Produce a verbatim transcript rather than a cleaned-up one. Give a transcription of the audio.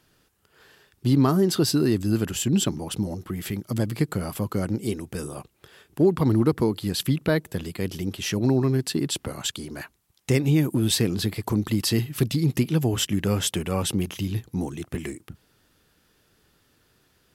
Vi er meget interesserede i at vide, hvad du synes om vores morgenbriefing, og hvad vi kan gøre for at gøre den endnu bedre. Brug et par minutter på at give os feedback. Der ligger et link i shownoterne til et spørgeskema. Den her udsendelse kan kun blive til, fordi en del af vores lyttere støtter os med et lille månedligt beløb.